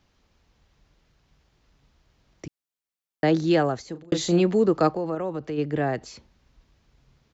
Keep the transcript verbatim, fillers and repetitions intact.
Надоело, все больше не буду какого робота играть.